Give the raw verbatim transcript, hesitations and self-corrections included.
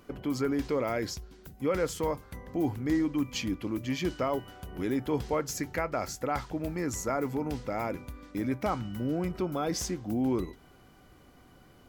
hábitos eleitorais. E olha só, por meio do título digital, o eleitor pode se cadastrar como mesário voluntário. Ele está muito mais seguro.